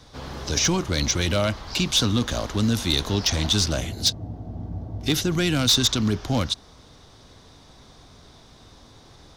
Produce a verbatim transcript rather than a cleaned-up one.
The short-range radar keeps a lookout when the vehicle changes lanes. If the radar system reports